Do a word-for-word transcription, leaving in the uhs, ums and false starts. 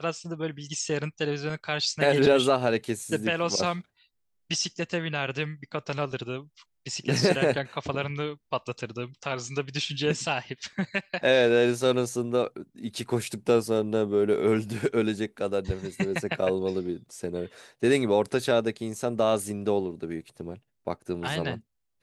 aslında böyle bilgisayarın, televizyonun karşısına Evet, biraz geçmiş. daha İşte ben hareketsizlik olsam var. bisiklete binerdim, bir katana alırdım. Bisiklet sürerken kafalarını patlatırdım tarzında bir düşünceye sahip. Evet, hani sonrasında iki koştuktan sonra böyle öldü ölecek kadar nefes nefese kalmalı bir senaryo. Dediğim gibi orta çağdaki insan daha zinde olurdu büyük ihtimal baktığımız zaman. Aynen.